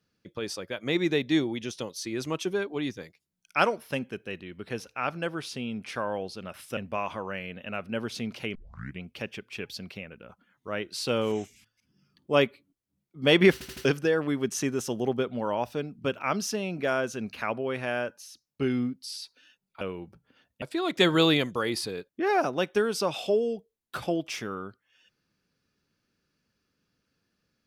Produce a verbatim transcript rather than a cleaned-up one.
place like that. Maybe they do. We just don't see as much of it. What do you think? I don't think that they do, because I've never seen Charles in a th- in Bahrain, and I've never seen Kay eating ketchup chips in Canada, right? So, like, maybe if we lived there, we would see this a little bit more often. But I'm seeing guys in cowboy hats, boots, robe. I feel like they really embrace it. Yeah, like there's a whole culture